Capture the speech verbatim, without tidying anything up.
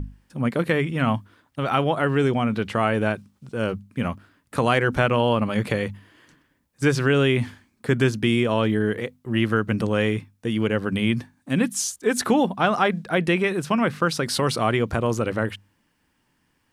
So I'm like, okay, you know, I, w- I really wanted to try that, uh, you know, collider pedal. And I'm like, okay, is this really, could this be all your reverb and delay that you would ever need? And it's it's cool. I, I, I dig it. It's one of my first like source audio pedals that I've actually